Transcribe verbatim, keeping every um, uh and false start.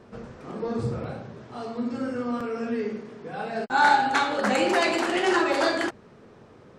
ಅನುಭವಿಸ್ತಾರೆ. ಮುಂದಿನ ದಿನಮಾನಗಳಲ್ಲಿ ಯಾರೇ ನಾವು ಧೈರ್ಯ ಆಗಿದ್ರೆ ನಾವೆಲ್ಲ